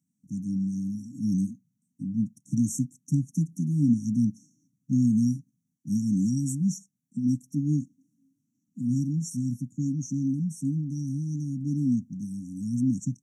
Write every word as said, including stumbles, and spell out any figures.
adamlar yani bu klasik taktiktir yani adam böyle yani yazmış mektubu vermiş, zarfı koymuş, yollamış, sonra daha hala haberi yok. Yazmayı çok